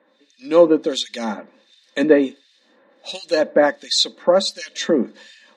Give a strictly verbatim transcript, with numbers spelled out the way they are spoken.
know that there's a God. And they hold that back. They suppress that truth.